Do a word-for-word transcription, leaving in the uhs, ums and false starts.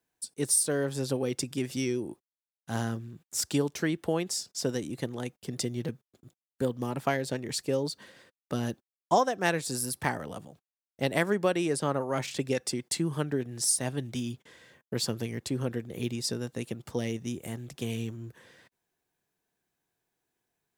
it serves as a way to give you um, skill tree points so that you can like continue to build modifiers on your skills. But all that matters is this power level. And everybody is on a rush to get to two hundred seventy or something, or two hundred eighty, so that they can play the end game